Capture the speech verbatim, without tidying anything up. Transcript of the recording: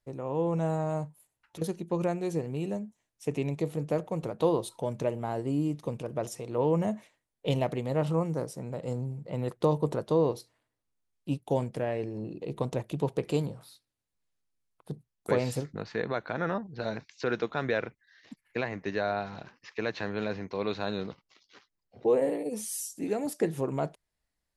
Hello, una... Tres equipos grandes del Milan se tienen que enfrentar contra todos, contra el Madrid, contra el Barcelona, en las primeras rondas, en, la- en, en el todos contra todos, y contra el, eh, contra equipos pequeños. Pueden Pues, ser, no sé, bacano, ¿no? O sea, sobre todo cambiar, que la gente ya, es que la Champions la hacen todos los años, ¿no? pues, digamos que el formato